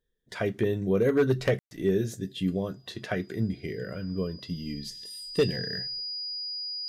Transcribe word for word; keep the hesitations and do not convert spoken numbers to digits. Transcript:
type in whatever the text is that you want to type in here. I'm going to use thinner.